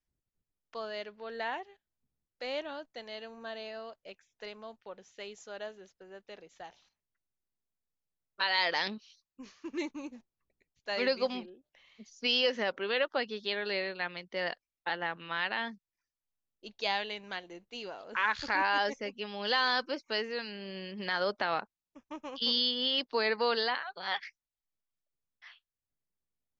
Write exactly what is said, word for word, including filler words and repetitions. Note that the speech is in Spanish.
Poder volar, pero tener un mareo extremo por seis horas después de aterrizar. Pararán. Está Pero como, difícil. sí, o sea, primero porque quiero leer la mente a, a la Mara. Y que hablen mal de ti, vamos. Ajá, o sea, que mulada, pues parece un nadota, va. Y poder volar, ah,